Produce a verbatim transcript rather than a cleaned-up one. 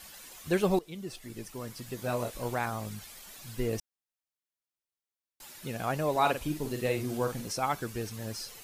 there's a whole industry that's going to develop around this. You know, I know a lot of people today who work in the soccer business